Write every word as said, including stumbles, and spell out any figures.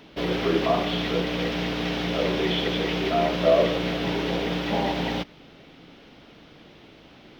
Three months, that'll be sixty-nine thousand.